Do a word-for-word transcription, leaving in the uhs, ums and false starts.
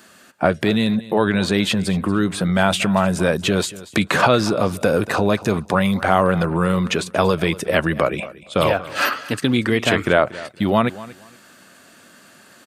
I've been in organizations and groups and masterminds that just, because of the collective brain power in the room, just elevates everybody. So yeah, it's going to be a great time. Check it out. If you want to